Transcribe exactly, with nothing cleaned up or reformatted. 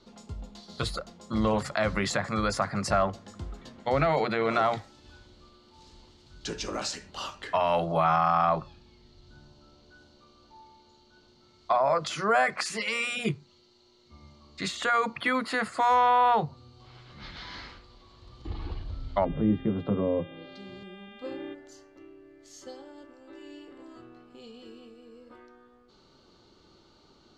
Just love every second of this, I can tell. But we know what we're doing now. To Jurassic Park. Oh, wow. Oh, Trixie! She's so beautiful! Oh, please give us the roar.